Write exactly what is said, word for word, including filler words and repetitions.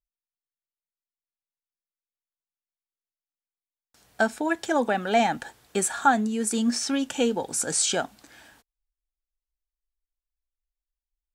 A four kilogram lamp is hung using three cables as shown.